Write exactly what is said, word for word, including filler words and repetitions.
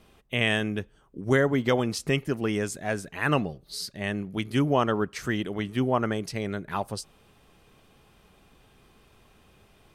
and where we go instinctively as as animals, and we do want to retreat, or we do want to maintain an alpha.